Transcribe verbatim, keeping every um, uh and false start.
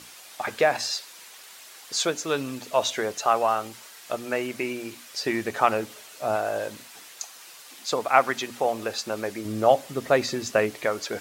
I guess Switzerland, Austria, Taiwan are maybe, to the kind of uh, sort of average informed listener, maybe not the places they'd go to